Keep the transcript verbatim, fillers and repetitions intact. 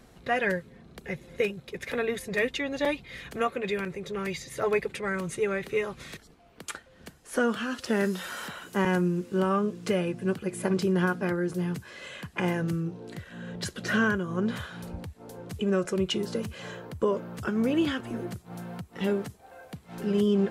better, I think. It's kind of loosened out during the day. I'm not going to do anything tonight. I'll wake up tomorrow and see how I feel. So half ten, um, long day, been up like seventeen and a half hours now. Um, just put tan on, even though it's only Tuesday. But I'm really happy with how lean